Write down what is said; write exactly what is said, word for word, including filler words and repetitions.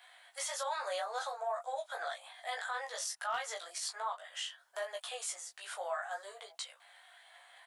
This is only a little more openly and undisguisedly snobbish than the cases before alluded to.